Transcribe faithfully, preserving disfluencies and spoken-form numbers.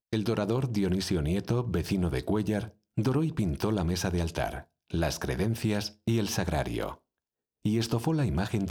El dorador Dionisio Nieto, vecino de Cuéllar, doró y pintó la mesa de altar, las credencias y el sagrario, y estofó la imagen